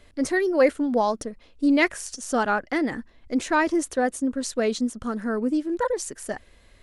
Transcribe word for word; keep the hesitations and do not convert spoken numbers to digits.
and turning away from Walter, he next sought out Enna, and tried his threats and persuasions upon her with even better success.